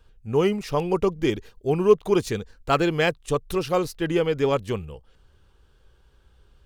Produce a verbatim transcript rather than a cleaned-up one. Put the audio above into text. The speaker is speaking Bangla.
নঈম সংগঠকদের অনুরোধ করেছেন তাদের ম্যাচ ছত্রসাল স্টেডিয়ামে দেওয়ার জন্য